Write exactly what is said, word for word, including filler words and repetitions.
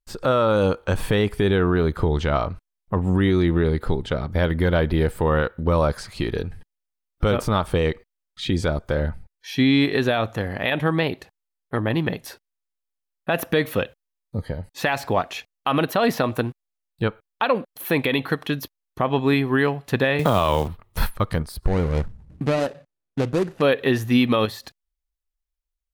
Uh, a fake. They did a really cool job. A really, really cool job. They had a good idea for it. Well executed. But oh. It's not fake. She's out there. She is out there. And her mate. Or many mates. That's Bigfoot. Okay. Sasquatch. I'm going to tell you something. Yep. I don't think any cryptid's probably real today. Oh, fucking spoiler. But the Bigfoot is the most